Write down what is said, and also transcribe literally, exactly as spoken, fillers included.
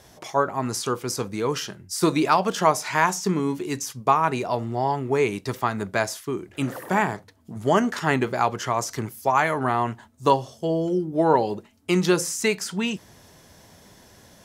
part on the surface of the ocean. So the albatross has to move its body a long way to find the best food. In fact, one kind of albatross can fly around the whole world in just six weeks.